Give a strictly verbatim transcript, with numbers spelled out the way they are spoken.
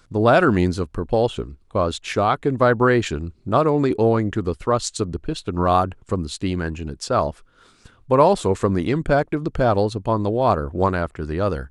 The latter means of propulsion caused shock and vibration not only owing to the thrusts of the piston rod from the steam engine itself, but also from the impact of the paddles upon the water one after the other.